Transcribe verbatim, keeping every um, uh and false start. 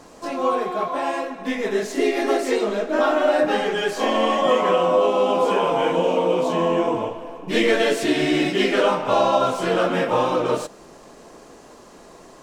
Singo le capelli, dighe de sighe, singo le parole, dighe de sì, dighe un po', se la me volo sì o no. Dighe de sì, dighe un po', se la me volo sì.